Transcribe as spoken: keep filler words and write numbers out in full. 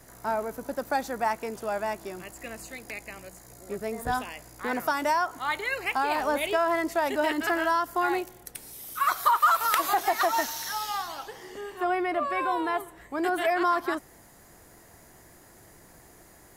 All right, if we put the pressure back into our vacuum. It's going to shrink back down to its You think so? Side. You want to find out? I do. Heck All yeah. All right, let's Ready? go ahead and try. Go ahead and turn it off for me. So we made a big old mess when those air molecules